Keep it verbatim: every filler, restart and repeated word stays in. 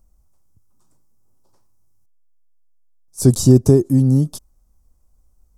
Ce qui était unique